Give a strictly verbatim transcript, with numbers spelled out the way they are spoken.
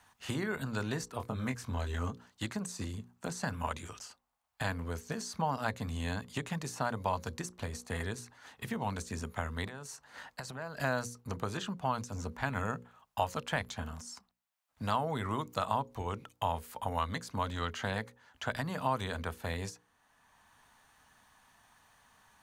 Here in the list of the Mix module, you can see the Send modules. And with this small icon here, you can decide about the display status if you want to see the parameters, as well as the position points in the panel of the track channels. Now we route the output of our Mix module track to any audio interface